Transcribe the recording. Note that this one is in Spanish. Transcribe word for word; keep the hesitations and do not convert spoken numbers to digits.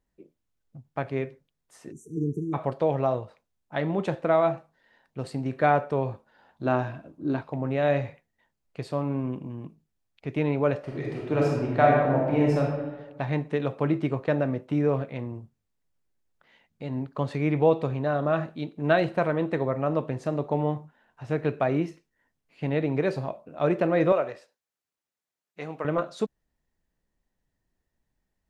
para que se, se más por todos lados. Hay muchas trabas, los sindicatos, las, las comunidades que son, mm, que tienen igual estru- estructura sindical, como piensan, la gente, los políticos que andan metidos en, en conseguir votos y nada más, y nadie está realmente gobernando pensando cómo hacer que el país genere ingresos. A- Ahorita no hay dólares, es un problema súper